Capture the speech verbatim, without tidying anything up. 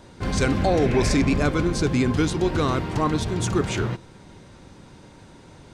and all will see the evidence of the invisible God promised in Scripture.